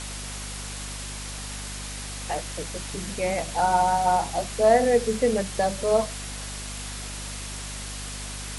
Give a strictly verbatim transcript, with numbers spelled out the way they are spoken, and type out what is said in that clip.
अच्छा तो ठीक है। आ, अगर जैसे मतलब